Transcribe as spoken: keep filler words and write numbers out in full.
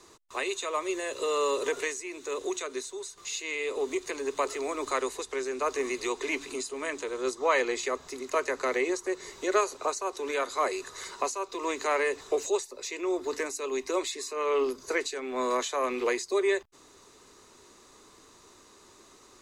Aici, la mine, reprezintă Ucea de Sus și obiectele de patrimoniu care au fost prezentate în videoclip, instrumentele, războaiele și activitatea care este, era a satului arhaic, a satului care a fost și nu putem să-l uităm și să-l trecem așa la istorie.